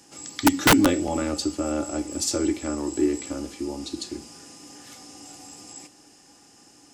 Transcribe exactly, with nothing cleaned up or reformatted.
You could make one out of a, a soda can or a beer can if you wanted to.